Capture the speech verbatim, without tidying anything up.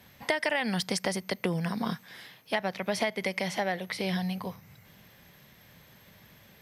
Aika rennosti sitä sitten duunaamaan. Jäpät rupesi heti tekemään sävellyksiä ihan niin kuin